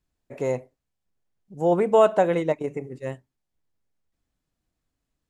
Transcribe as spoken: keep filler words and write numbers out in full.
के वो भी बहुत तगड़ी लगी थी मुझे।